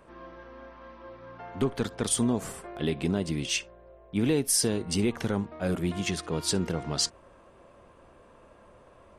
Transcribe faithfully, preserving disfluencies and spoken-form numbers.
Доктор Тарсунов Олег Геннадьевич является директором аюрведического центра в Москве.